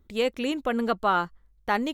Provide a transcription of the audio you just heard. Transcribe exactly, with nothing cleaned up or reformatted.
தொட்டிய clean பண்ணுங்கப்பா, தண்ணி